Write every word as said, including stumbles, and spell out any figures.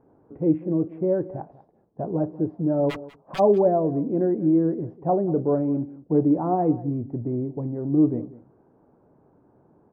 rotational chair test that lets us know how well the inner ear is telling the brain where the eyes need to be when you're moving.